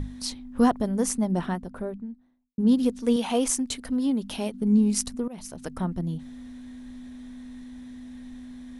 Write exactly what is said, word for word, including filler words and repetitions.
who had been listening behind the curtain, immediately hastened to communicate the news to the rest of the company.